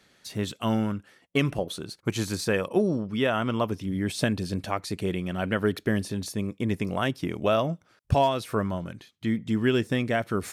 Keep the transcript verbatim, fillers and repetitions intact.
his own impulses, which is to say, oh, yeah, I'm in love with you. Your scent is intoxicating and I've never experienced anything, anything like you. Well, pause for a moment. Do, do you really think after